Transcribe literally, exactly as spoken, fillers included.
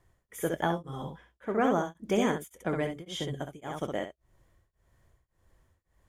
of Elmo, Corella danced a rendition of the alphabet.